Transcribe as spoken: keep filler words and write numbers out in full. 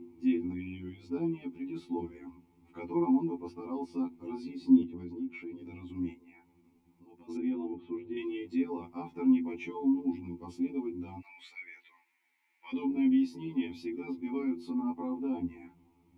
отдельную линию издания предисловием, в котором он бы постарался разъяснить возникшее недоразумение. Но по зрелом обсуждении дела автор не почел нужным последовать данному совету. Подобные объяснения всегда сбиваются на оправдание.